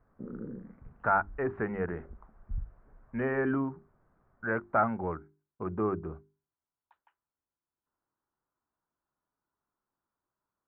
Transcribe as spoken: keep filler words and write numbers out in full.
ka esenyere n'elu rectangle odo odo.